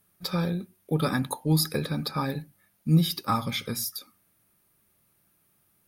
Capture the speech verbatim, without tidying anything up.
Teil oder ein Großelternteil nicht arisch ist.